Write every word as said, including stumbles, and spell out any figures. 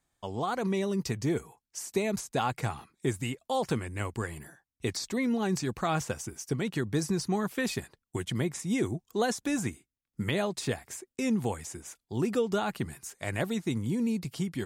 A lot of mailing to do. Stamps dot com is the ultimate no-brainer. It streamlines your processes to make your business more efficient, which makes you less busy. Mail checks, invoices, legal documents, and everything you need to keep your